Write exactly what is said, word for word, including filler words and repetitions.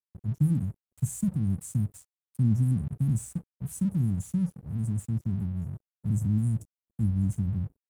gender, to separate sex from gender. That is simply essential. It is essential behavior. It is not a reasonable